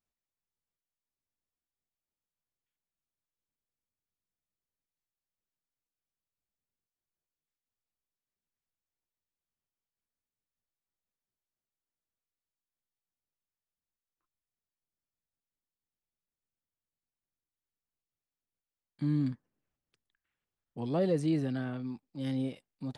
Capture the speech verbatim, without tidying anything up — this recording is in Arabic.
امم والله لذيذ. انا م- يعني